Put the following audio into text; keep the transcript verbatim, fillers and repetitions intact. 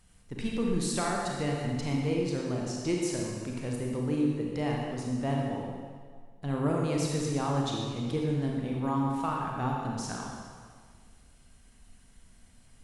The people who starved to death in ten days or less did so because they believed that death was inevitable. An erroneous physiology had given them a wrong thought about themselves.